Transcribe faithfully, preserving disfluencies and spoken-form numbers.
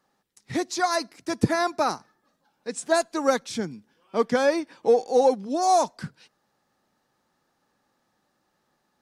Hitchhike to Tampa. It's that direction, okay? Or, or walk.